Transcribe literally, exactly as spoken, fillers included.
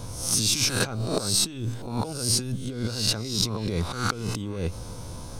仔细去看，不管是我们工程师有一个很强烈的进攻点，分割的低位，